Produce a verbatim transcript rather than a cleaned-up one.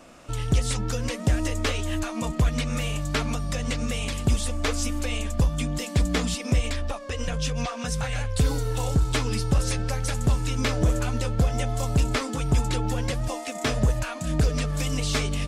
Guess who gonna die today? I'm a running man, I'm a gunning man. You's a pussy fan, fuck you think you bougie man. Popping out your mama's man. I got two whole Julies, busting Glocks, I fucking knew it. I'm the one that fucking grew it, you the one that fucking blew it. I'm gonna finish it.